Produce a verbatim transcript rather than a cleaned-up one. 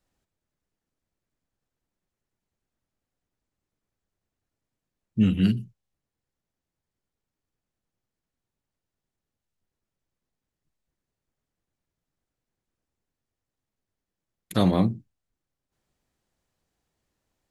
Hı hı. Tamam.